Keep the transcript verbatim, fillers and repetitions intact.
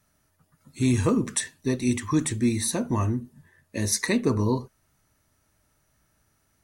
He hoped that it would be someone as capable